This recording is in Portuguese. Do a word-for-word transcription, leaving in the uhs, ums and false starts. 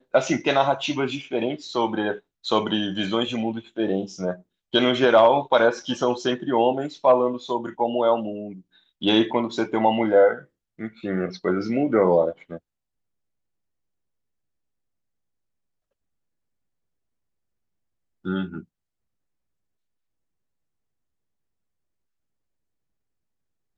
assim, ter narrativas diferentes sobre, sobre visões de mundo diferentes, né? Porque, no geral, parece que são sempre homens falando sobre como é o mundo. E aí, quando você tem uma mulher, enfim, as coisas mudam, eu acho, né? Uhum.